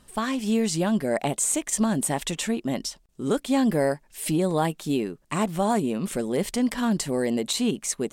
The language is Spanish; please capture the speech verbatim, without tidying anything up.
Five years younger at six months after treatment. Look younger, feel like you. Add volume for lift and contour in the cheeks with